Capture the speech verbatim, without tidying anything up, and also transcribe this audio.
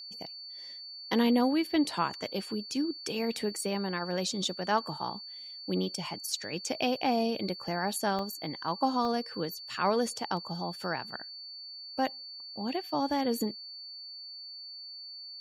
And I know we've been taught that if we do dare to examine our relationship with alcohol, we need to head straight to A A and declare ourselves an alcoholic who is powerless to alcohol forever. But what if all that isn't